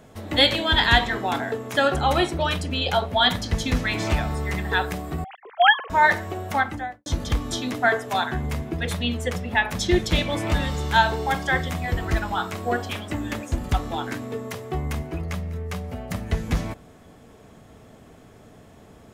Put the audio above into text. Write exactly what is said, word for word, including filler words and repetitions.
Then you want to add your water. So it's always going to be a one to two ratio. So you're going to have one part cornstarch to two parts water, which means since we have two tablespoons of cornstarch in here, then we're going to want four tablespoons of water.